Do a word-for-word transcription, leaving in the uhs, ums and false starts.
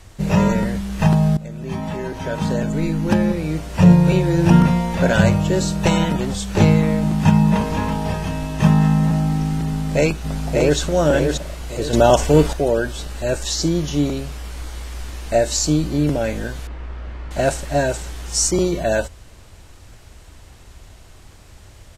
air and meteor drops everywhere. You think me rude, but I just stand and stare. Okay, course one is a mouthful of chords: F, C, G, F, C, E minor, F, F, C, F,